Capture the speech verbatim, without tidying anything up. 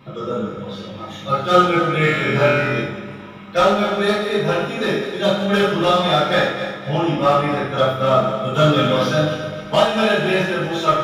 बदल में मौसम और कल में प्लेट के धरती कल में प्लेट के धरती दे इधर पूरे खुदा में आके होनी बाबी के तरफदार बदल में मौसम और मेरे देश से